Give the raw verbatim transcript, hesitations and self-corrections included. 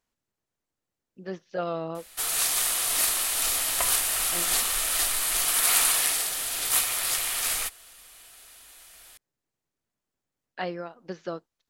بالظبط. أيوة. ايوه بالظبط.